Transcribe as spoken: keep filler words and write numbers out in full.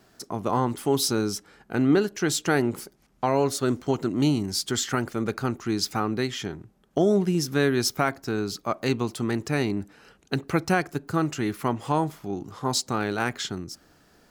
of the armed forces, and military strength are also important means to strengthen the country's foundation. All these various factors are able to maintain and protect the country from harmful, hostile actions.